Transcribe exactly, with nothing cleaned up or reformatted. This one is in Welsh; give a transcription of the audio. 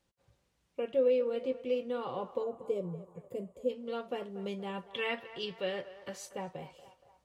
Rydw i wedi blino o bob dim ac yn teimlo fel mynadref i fy ystafell.